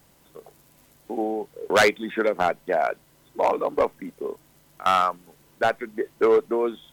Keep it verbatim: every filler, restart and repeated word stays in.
who rightly should have had C A D. Small number of people. Um, that would be those